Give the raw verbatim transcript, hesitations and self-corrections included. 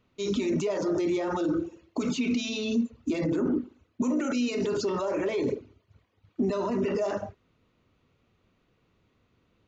வித்தியாசம் தெரியாமல் குச்சிட்டி என்றும் குண்டுடி என்றும் சொல்வார்களே, இந்த வந்துட்டா